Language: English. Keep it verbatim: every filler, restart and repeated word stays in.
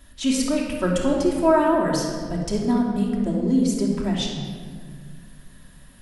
She squeaked for twenty-four hours, but did not make the least impression.